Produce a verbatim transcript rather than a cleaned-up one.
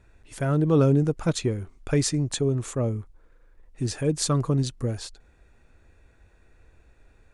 He found him alone in the patio, pacing to and fro, his head sunk on his breast.